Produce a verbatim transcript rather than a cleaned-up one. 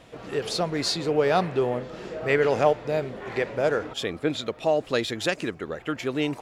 If somebody sees the way I'm doing, maybe it'll help them get better. Saint Vincent de Paul Place Executive Director Jillian